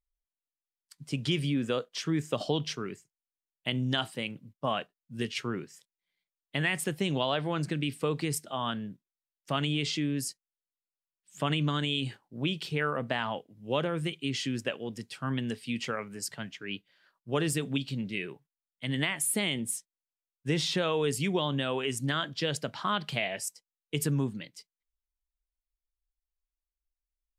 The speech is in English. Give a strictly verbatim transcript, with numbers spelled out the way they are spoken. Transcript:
to give you the truth, the whole truth, and nothing but the truth. And that's the thing. While everyone's going to be focused on funny issues, funny money, we care about what are the issues that will determine the future of this country. What is it we can do? And in that sense, this show, as you well know, is not just a podcast, it's a movement.